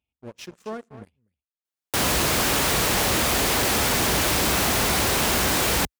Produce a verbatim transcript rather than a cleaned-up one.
What should frighten me?